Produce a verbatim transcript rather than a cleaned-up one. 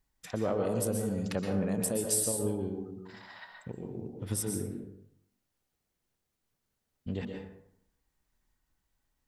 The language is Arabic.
حلوة أوي أيام زمان، كمان من أيام سيد الصاوي و- والتفاصيل دي.